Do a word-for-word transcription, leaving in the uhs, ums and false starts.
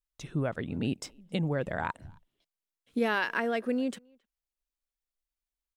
to whoever you meet in where they're at. Yeah, I like when you t-